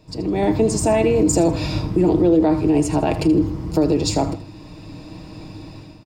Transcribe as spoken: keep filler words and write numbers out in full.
in American society, and so we don't really recognize how that can further disrupt